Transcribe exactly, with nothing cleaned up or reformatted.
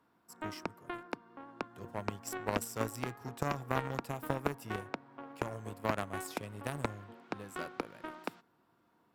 گوش میکنید. دوپامیکس بازسازی کوتاه و متفاوتیه که امیدوارم از شنیدن اون لذت ببرید.